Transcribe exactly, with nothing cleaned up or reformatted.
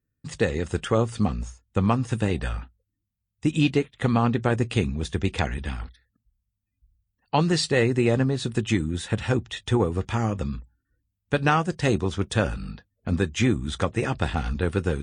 The day of the twelfth month, the month of Adar, the edict commanded by the king was to be carried out. On this day the enemies of the Jews had hoped to overpower them, but now the tables were turned, and the Jews got the upper hand over those